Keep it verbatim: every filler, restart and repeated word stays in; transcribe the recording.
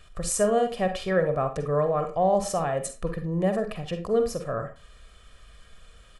Priscilla kept hearing about the girl on all sides, but could never catch a glimpse of her.